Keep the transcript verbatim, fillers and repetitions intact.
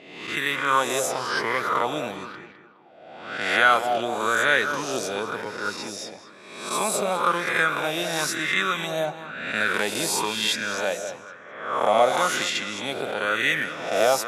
Переднего сорок правым вид. Я открыл глаза и тут же за это поплатился. Солнце на короткое мгновение ослепило меня, наградив солнечным зайцем. Проморгавшись через некоторое время, я